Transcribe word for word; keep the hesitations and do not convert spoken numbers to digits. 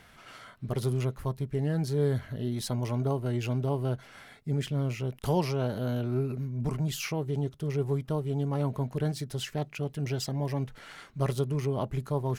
bardzo duże kwoty pieniędzy i samorządowe, i rządowe. I myślę, że to, że burmistrzowie, niektórzy wójtowie nie mają konkurencji, to świadczy o tym, że samorząd bardzo dużo aplikował